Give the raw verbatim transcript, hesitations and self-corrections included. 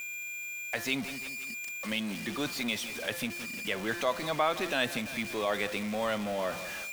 I think, I mean, the good thing is, I think, yeah, we're talking about it, and I think people are getting more and more